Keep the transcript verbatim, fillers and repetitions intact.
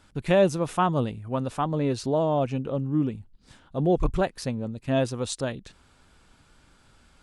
The cares of a family, when the family is large and unruly, are more perplexing than the cares of a state.